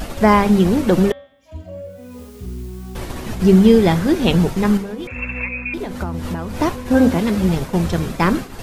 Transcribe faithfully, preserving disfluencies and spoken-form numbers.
và những động lực dường như là hứa hẹn một năm mới là còn bão táp hơn cả năm hai nghìn không trăm mười tám.